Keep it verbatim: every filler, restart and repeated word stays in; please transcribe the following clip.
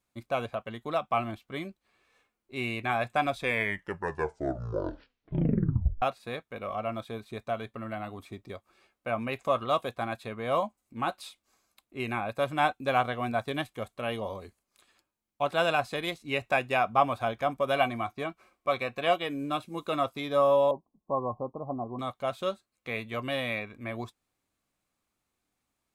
de esa película, Palm Springs. Y nada, esta no sé qué plataforma darse, pero ahora no sé si está disponible en algún sitio. Pero Made for Love está en H B O Max. Y nada, esta es una de las recomendaciones que os traigo hoy. Otra de las series, y esta ya vamos al campo de la animación, porque creo que no es muy conocido por vosotros en algunos casos, que yo me, me gusta